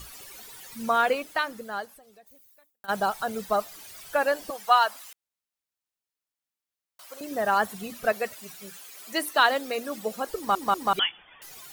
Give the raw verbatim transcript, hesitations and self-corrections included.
ਮਾੜੇ ਢੰਗ ਨਾਲ ਸੰਗਠਿਤ ਘਟਨਾ ਦਾ ਅਨੁਭਵ ਕਰਨ ਤੋਂ ਬਾਅਦ ਆਪਣੀ ਨਾਰਾਜ਼ਗੀ ਪ੍ਰਗਟ ਕੀਤੀ, ਜਿਸ ਕਾਰਨ ਮੈਨੂੰ ਬਹੁਤ